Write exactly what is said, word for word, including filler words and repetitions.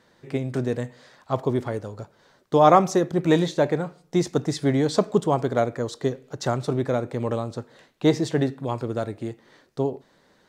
के इंट्रो दे रहे हैं, आपको भी फ़ायदा होगा। तो आराम से अपनी प्लेलिस्ट जाके ना तीस बत्तीस वीडियो सब कुछ वहाँ पे करा रखा है, उसके अच्छे आंसर भी करा रखे हैं, मॉडल आंसर, केस स्टडीज वहाँ पे बता रखी है। तो